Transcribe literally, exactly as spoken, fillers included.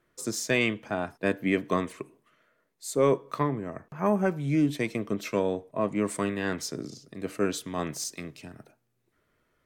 It's the same path that we have gone through. So, Kamyar, how have you taken control of your finances in the first months in Canada?